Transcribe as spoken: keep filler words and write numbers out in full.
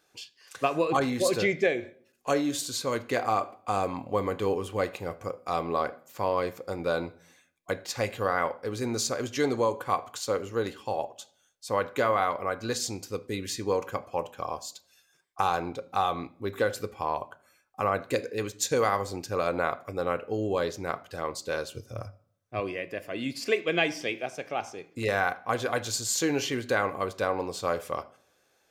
Like, what, what would you do? I used to, so I'd get up um, when my daughter was waking up at um, like five, and then I'd take her out. It was in the, it was during the World Cup, so it was really hot. So I'd go out and I'd listen to the B B C World Cup podcast, and um, we'd go to the park, and I'd get, it was two hours until her nap, and then I'd always nap downstairs with her. Oh yeah, definitely. You sleep when they sleep. That's a classic. Yeah, I just, I just as soon as she was down, I was down on the sofa.